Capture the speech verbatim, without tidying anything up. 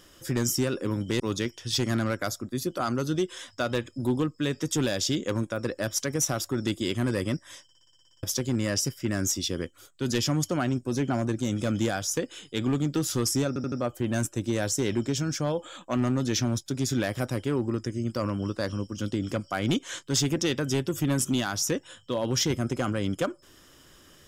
Confidential এবং base project, সেখানে আমরা কাজ করতেছি। তো আমরা যদি তাদের গুগল প্লেতে চলে আসি এবং তাদের অ্যাপসটাকে সার্চ করে দেখি, এখানে দেখেন অ্যাপসটাকে নিয়ে আসছে ফিনান্স হিসেবে। তো যে সমস্ত মাইনিং প্রজেক্ট আমাদেরকে ইনকাম দিয়ে আসছে এগুলো কিন্তু সোশিয়াল বা ফিনান্স থেকে আসছে। এডুকেশন সহ অন্যান্য যে সমস্ত কিছু লেখা থাকে ওগুলো থেকে কিন্তু আমরা মূলত এখনো পর্যন্ত ইনকাম পাইনি। তো সেক্ষেত্রে এটা যেহেতু ফিনান্স নিয়ে আসছে তো অবশ্যই এখান থেকে আমরা ইনকাম